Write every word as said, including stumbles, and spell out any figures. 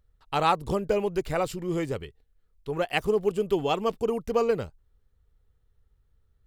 আর আধ ঘন্টার মধ্যে খেলা শুরু হয়ে যাবে। তোমরা এখনও পর্যন্ত ওয়ার্ম আপ করে উঠতে পারলে না?